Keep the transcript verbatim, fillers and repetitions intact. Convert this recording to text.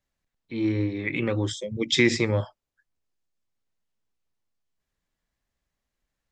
y, y me gustó muchísimo.